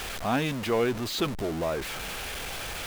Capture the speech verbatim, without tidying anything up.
I enjoy the simple life.